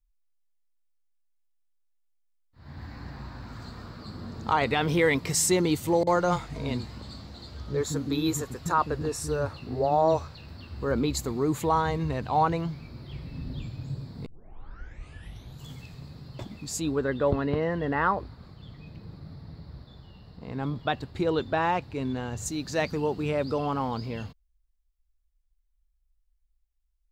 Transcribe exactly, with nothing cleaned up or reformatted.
All right, I'm here in Kissimmee, Florida, and there's some bees at the top of this uh, wall where it meets the roof line, that awning. You see where they're going in and out. And I'm about to peel it back and uh, see exactly what we have going on here.